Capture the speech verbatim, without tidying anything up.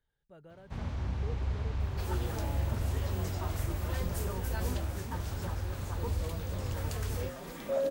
पगाराचा